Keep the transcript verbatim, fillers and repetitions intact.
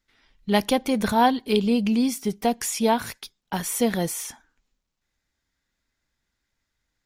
La cathédrale est l'église des Taxiarques à Cérès.